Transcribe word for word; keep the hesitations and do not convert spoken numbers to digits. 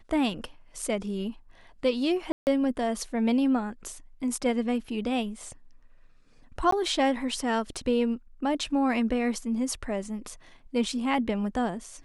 "Think," said he, "that you have been with us for many months, instead of a few days." Paula showed herself to be much more embarrassed in his presence than she had been with us.